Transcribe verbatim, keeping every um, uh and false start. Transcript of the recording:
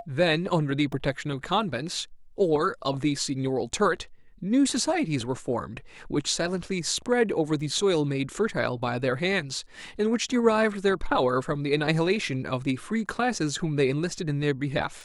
Then, under the protection of convents, or of the seigneurial turret, new societies were formed, which silently spread over the soil made fertile by their hands, and which derived their power from the annihilation of the free classes whom they enlisted in their behalf.